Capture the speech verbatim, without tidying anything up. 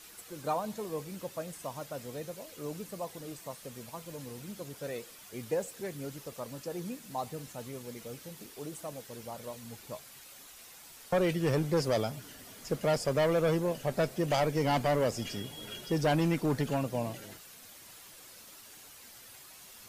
ग्रामांचल रोगी सहायता जोगाइदेव रोगी सेवा को नहीं स्वास्थ्य विभाग और रोगी भितर यह डेस्क रे नियोजित कर्मचारी ही माध्यम साजिबे बोली कहते ओडिशा मो परिवार मुख्य और ये हेल्प डेस्क वाला से प्राय सदाबले रहिबो हठात के बाहर के गाँ पार आसी से जानी कौटी कौन कौन